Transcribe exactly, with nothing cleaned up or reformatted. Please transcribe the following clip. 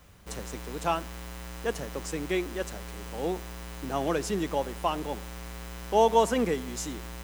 一齊食早餐，一齊讀聖經，一齊祈禱，然後我哋先至個別返工。個個星期如是。